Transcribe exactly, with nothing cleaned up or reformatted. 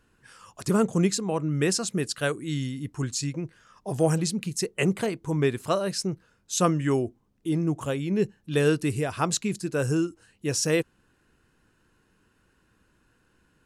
Og det var en kronik, som Morten Messerschmidt skrev i, i Politikken, og hvor han ligesom gik til angreb på Mette Frederiksen, som jo inden Ukraine lavede det her hamskifte, der hed, jeg sagde,